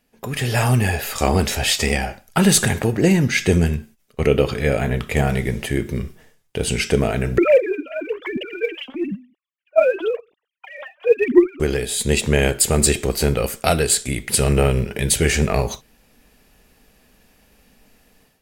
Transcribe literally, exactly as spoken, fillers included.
Gute Laune, Frauenversteher, alles kein Problem, Stimmen. Oder doch eher einen kernigen Typen, dessen Stimme einen Willis nicht mehr zwanzig Prozent auf alles gibt, sondern inzwischen auch